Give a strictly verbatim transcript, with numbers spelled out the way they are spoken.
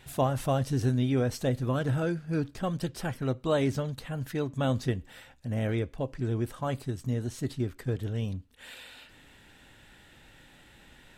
Firefighters in the U S state of Idaho who had come to tackle a blaze on Canfield Mountain, an area popular with hikers near the city of Coeur d'Alene.